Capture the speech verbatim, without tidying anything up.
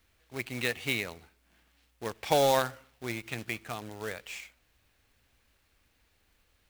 we can get healed. We're poor, we can become rich.